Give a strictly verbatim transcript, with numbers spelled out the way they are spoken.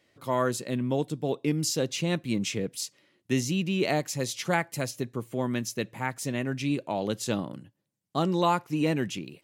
cars and multiple IMSA championships, the Z D X has track-tested performance that packs an energy all its own. Unlock the energy